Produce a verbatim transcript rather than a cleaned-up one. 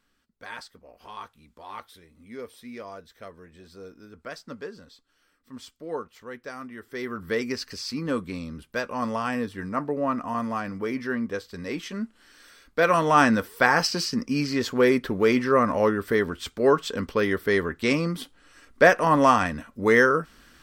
basketball, hockey, boxing, U F C odds coverage is the, the best in the business. From sports right down to your favorite Vegas casino games, BetOnline is your number one online wagering destination. BetOnline, the fastest and easiest way to wager on all your favorite sports and play your favorite games. BetOnline, where